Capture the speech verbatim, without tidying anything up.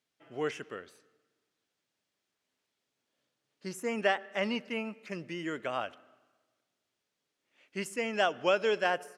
worshipers. He's saying that anything can be your God. He's saying that whether that's